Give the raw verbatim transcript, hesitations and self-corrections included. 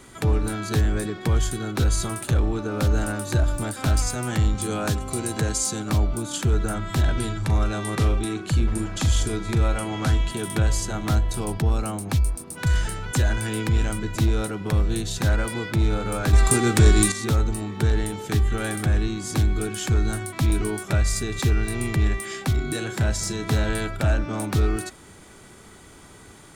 بردم زمین ولی پا شدم، دستام کبوده بدنم زخم خستم، اینجا الکل دست نابود شدم. نبین حالم و راوی کی بود چی شد یارم و من که بستم حتی بارم و تنهایی میرم به دیار باقی، شراب و بیار و الکل بریز، یادمون بره این فکرهای مریض. انگار شدم بیرو خسته، چرا نمیمیره این دل خسته در قلبم برو